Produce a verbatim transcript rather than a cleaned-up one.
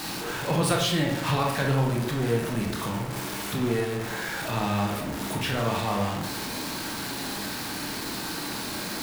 ho začne hladkať, hovorí, tu je lítko, tu je uh, kučeravá hlava.